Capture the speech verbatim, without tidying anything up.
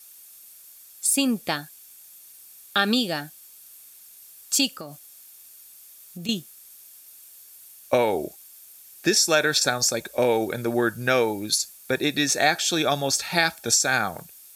cinta, amiga, chico, di. O. This letter sounds like O in the word nose, but it is actually almost half the sound.